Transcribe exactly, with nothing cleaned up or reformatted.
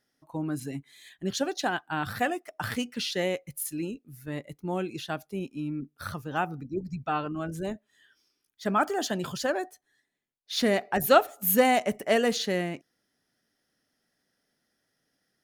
המקום הזה. אני חושבת שהחלק הכי קשה אצלי, ואתמול ישבתי עם חברה ובדיוק דיברנו על זה, שאמרתי לה שאני חושבת שעזוב את זה, את אלה ש...